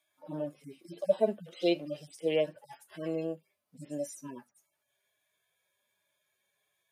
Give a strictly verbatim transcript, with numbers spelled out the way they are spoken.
commentary. He often portrayed the historians as cunning businessmen.